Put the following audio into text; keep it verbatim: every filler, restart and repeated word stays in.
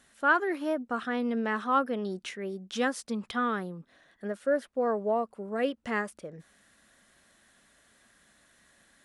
Father hid behind a mahogany tree just in time, and the firstborn walked right past him.